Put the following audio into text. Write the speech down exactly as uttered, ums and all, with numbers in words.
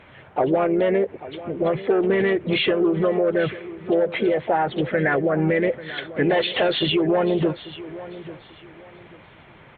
A one minute, one full minute, you shouldn't lose no more than four P S Is within that one minute. The next test is your one and